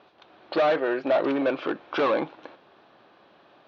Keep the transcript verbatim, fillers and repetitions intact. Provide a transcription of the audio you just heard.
driver is not really meant for drilling.